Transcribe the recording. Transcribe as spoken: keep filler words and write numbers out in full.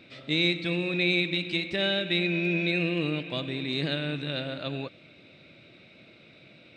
ائتوني بكتاب من قبل هذا أو